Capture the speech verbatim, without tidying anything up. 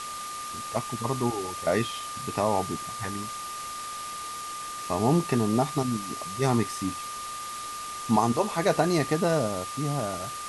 التاكو برضو العيش بتاعه بيبقى حلو، فممكن ان احنا نقضيها مكسيكي. ما عندهم حاجة تانية كده فيها